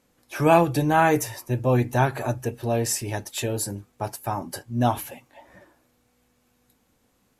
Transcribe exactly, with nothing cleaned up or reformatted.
Throughout the night, the boy dug at the place he had chosen, but found nothing.